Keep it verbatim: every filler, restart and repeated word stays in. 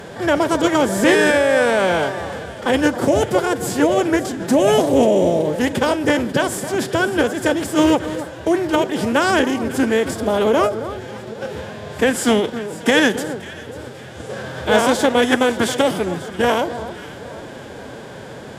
Da macht das durchaus Sinn. Eine Kooperation mit Doro. Wie kam denn das zustande? Das ist ja nicht so unglaublich naheliegend zunächst mal, oder? Kennst du Geld? Ja. Hast du schon mal jemanden bestochen? Ja.